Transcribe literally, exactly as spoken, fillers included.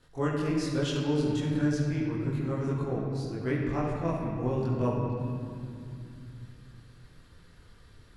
Corn cakes, vegetables, and two kinds of meat were cooking over the coals. The great pot of coffee boiled and bubbled.